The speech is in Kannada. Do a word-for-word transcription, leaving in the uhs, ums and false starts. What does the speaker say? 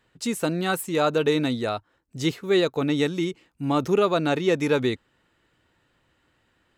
ಶುಚಿ ಸನ್ಯಾಸಿಯಾದಡೇನಯ್ಯ ಜಿಹ್ವೆಯ ಕೊನೆಯಲ್ಲಿ ಮಧುರವನರಿಯದಿರಬೇಕು.